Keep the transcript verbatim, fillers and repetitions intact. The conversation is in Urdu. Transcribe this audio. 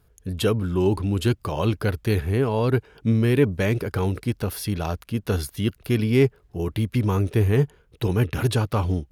جب لوگ مجھے کال کرتے ہیں اور میرے بینک اکاؤنٹ کی تفصیلات کی تصدیق کے لیے او ٹی پی مانگتے ہیں تو میں ڈر جاتا ہوں۔